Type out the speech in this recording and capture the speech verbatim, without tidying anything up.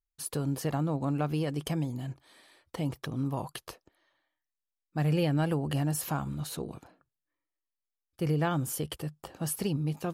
Stund sedan någon la ved i kaminen, tänkte hon vagt. Marilena låg i hennes famn och sov. Det lilla ansiktet var strimmigt av